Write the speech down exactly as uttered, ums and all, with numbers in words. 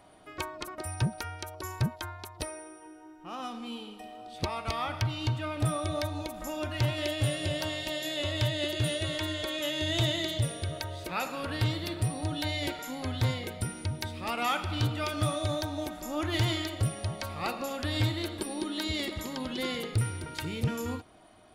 আমি সারাটি জনম ভরে সাগরের কুলে কুলে সারাটি জনম ভরে সাগরের কুলে কুলে ঝিনুক